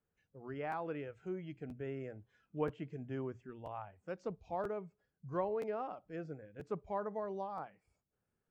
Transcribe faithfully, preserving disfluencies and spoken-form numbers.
the reality of who you can be and what you can do with your life. That's a part of growing up, isn't it? It's a part of our life.